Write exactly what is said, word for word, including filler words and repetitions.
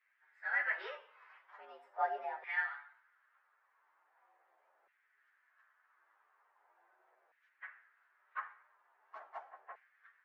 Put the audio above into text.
So over here, we need to plug in our power.